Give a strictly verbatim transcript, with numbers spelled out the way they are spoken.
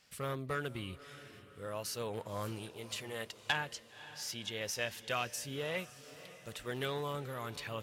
from Burnaby. We're also on the internet at c j s f dot c a, but we're no longer on television.